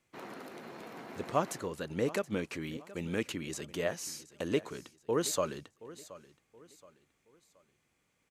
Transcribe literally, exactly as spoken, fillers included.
The particles that make up mercury when mercury is a gas, a liquid, or a solid.